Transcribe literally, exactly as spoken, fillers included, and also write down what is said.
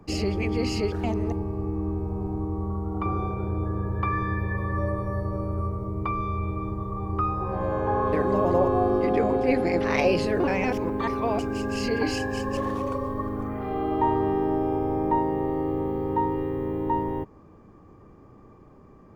and they're low. You don't give me eyes or I have my costs.